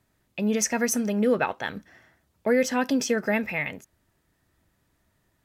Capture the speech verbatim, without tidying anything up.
and you discover something new about them. Or you're talking to your grandparents,